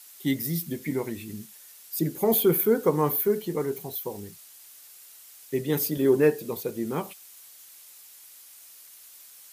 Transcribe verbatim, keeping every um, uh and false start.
qui existe depuis l'origine. S'il prend ce feu comme un feu qui va le transformer, eh bien, s'il est honnête dans sa démarche,